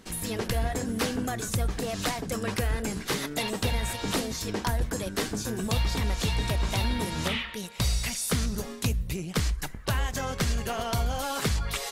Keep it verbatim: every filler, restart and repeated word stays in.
시행걸음이 머릿속에 발동을 거는 은근한 스킨십 얼굴에 비친 못 참아 죽겠다는 눈빛 갈수록 깊이 더 빠져들어